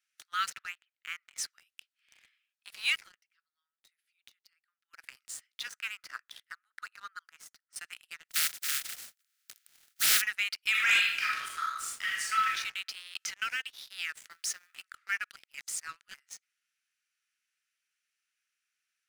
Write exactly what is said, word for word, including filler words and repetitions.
last week and this week. If you'd like to come along to future Take On Board events, just get in touch and we'll put you on the list so that you get a... We have an event every month and it's an opportunity to not only hear from some incredibly gifted sellers,